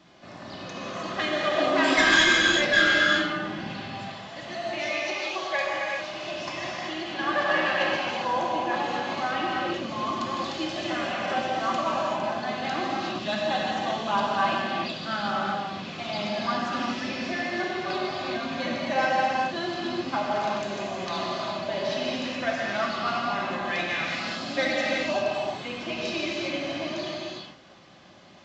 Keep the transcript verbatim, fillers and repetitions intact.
Very